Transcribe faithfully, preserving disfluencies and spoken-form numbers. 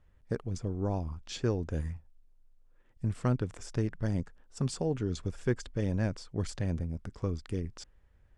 It was a raw, chill day. In front of the state bank, some soldiers with fixed bayonets were standing at the closed gates.